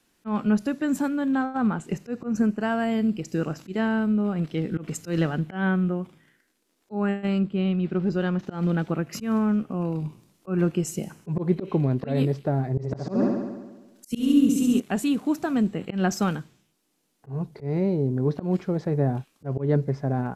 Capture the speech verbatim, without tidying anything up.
No, no estoy pensando en nada más. Estoy concentrada en que estoy respirando, en que lo que estoy levantando, o en que mi profesora me está dando una corrección, o, o lo que sea. Un poquito como entrar Oye, en esta, en esta zona. Sí, sí, así, justamente, en la zona. Ok, me gusta mucho esa idea. La voy a empezar a,